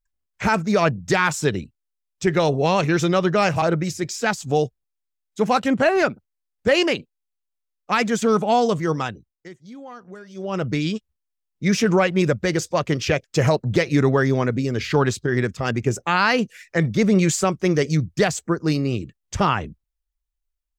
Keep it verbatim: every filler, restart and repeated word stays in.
have the audacity to go, well, here's another guy, how to be successful. So fucking pay him. Pay me. I deserve all of your money. If you aren't where you want to be, you should write me the biggest fucking check to help get you to where you want to be in the shortest period of time, because I am giving you something that you desperately need, time.